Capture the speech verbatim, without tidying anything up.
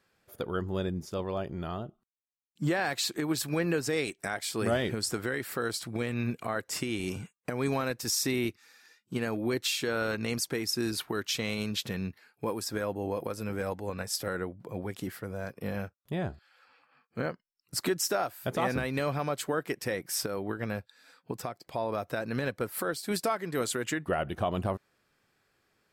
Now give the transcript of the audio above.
that were implemented in Silverlight and not? Yeah, actually, it was Windows eight, actually. Right. It was the very first WinRT, and we wanted to see, you know, which uh, namespaces were changed and what was available, what wasn't available, and I started a, a wiki for that, yeah. Yeah. Yep. It's good stuff. That's awesome. And I know how much work it takes, so we're going to, we'll talk to Paul about that in a minute. But first, who's talking to us, Richard? Grabbed a comment off.